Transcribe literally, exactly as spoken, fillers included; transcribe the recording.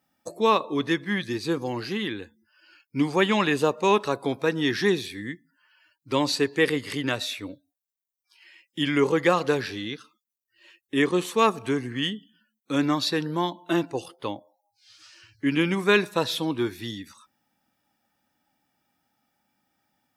Pourquoi, au début des évangiles, nous voyons les apôtres accompagner Jésus dans ses pérégrinations. Ils le regardent agir et reçoivent de lui un enseignement important, une nouvelle façon de vivre.